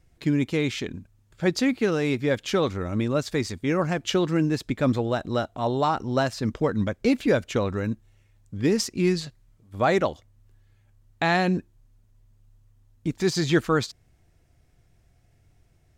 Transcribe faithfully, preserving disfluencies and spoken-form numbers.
communication, particularly if you have children. I mean, let's face it, if you don't have children, this becomes a lot, a lot less important. But if you have children, this is vital. And if this is your first